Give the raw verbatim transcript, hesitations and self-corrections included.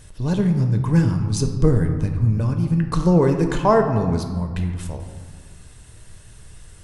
Fluttering on the ground was a bird than whom not even Glory the Cardinal was more beautiful.